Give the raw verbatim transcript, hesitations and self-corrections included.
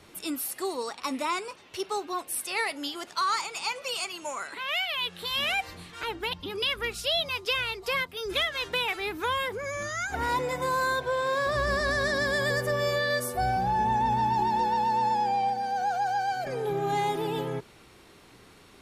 in school, and then people won't stare at me with awe and envy anymore. Hi, kids! I bet you've never seen a giant talking gummy bear before. Hmm? And the birds will sing.